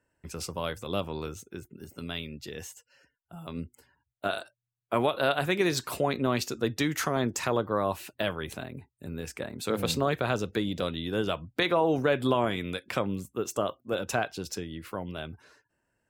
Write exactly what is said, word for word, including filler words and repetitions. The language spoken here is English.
to survive the level is is, is the main gist. Um, uh, I, what, uh, I think it is quite nice that they do try and telegraph everything in this game. So if mm. a sniper has a bead on you, there's a big old red line that comes that start that attaches to you from them.